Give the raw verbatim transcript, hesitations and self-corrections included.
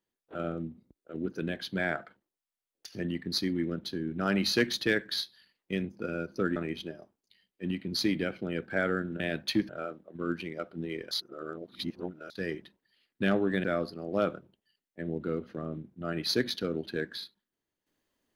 um, uh, with the next map. And you can see we went to ninety-six ticks in the thirty counties now. And you can see definitely a pattern add two uh, emerging up in the uh, state. Now we're going to two thousand eleven, and we'll go from ninety-six total ticks